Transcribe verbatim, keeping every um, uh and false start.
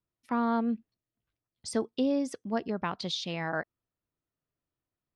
from. So, is what you're about to share